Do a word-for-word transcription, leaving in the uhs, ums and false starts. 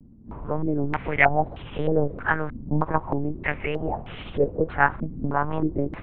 donde nos apoyamos unos a los otros con estrategias que escuchar solamente